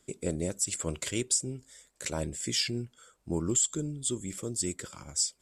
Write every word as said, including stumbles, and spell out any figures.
Er ernährt sich von Krebsen, kleinen Fischen, Mollusken sowie von Seegras.